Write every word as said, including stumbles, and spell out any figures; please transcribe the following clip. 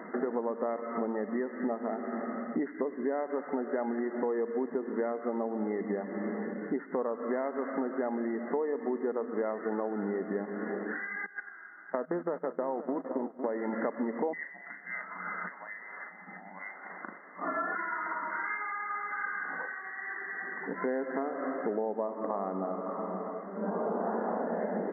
Ти володарство небесного, и что свяжешь на земле, тое будет связано в небе, и что развяжешь на земле, тое будет развязано в небе. А ты загадал вудком своим копняком, это слово Пана.